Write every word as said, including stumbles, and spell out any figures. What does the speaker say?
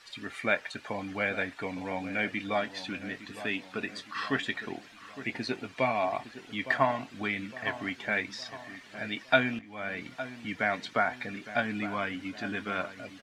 to reflect upon where they've gone wrong. Nobody likes to admit defeat, but it's critical, because at the bar you can't win every case, and the only way you bounce back and the only way you deliver a